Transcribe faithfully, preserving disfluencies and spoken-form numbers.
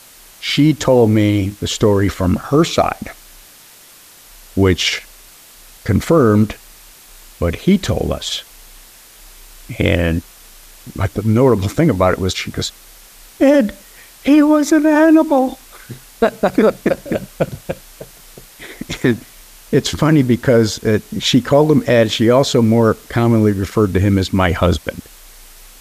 she told me the story from her side, which confirmed what he told us. And like the notable thing about it was she goes, Ed, he was an animal. It's funny because it, she called him Ed. She also more commonly referred to him as my husband.